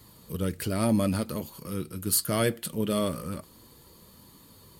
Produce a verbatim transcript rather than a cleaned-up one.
oder klar, man hat auch äh, geskypt oder